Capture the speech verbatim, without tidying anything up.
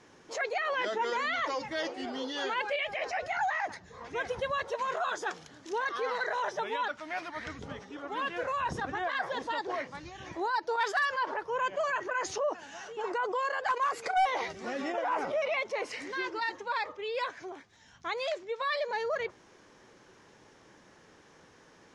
Что делает, я говорю, не толкайте меня! Смотрите, что делает! Смотрите, вот его рожа! Вот а, его рожа! Да вот. Я документы покажу свои. Вот рожа! Показывай, падла! Вот, уважаемая прокуратура, прошу! Города Москвы! Валера. Разберитесь! Наглая тварь приехала! Они избивали моего ребенка!